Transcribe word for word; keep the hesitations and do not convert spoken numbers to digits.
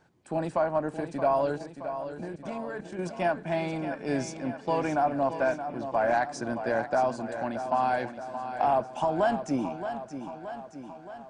two thousand five hundred fifty dollars. New Gingrich, whose campaign is imploding. I don't know if that was by accident there. one thousand twenty-five. Uh, Pawlenty.